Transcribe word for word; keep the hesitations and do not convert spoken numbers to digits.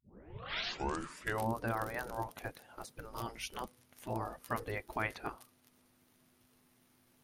Fuel the Ariane rocket has been launched not far from the equator.